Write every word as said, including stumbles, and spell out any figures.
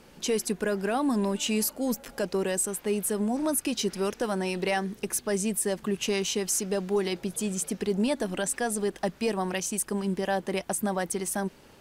Частью программы «Ночи искусств», которая состоится в Мурманске четвёртого ноября. Экспозиция, включающая в себя более пятидесяти предметов, рассказывает о первом российском императоре-основателе Санкт-Петербурга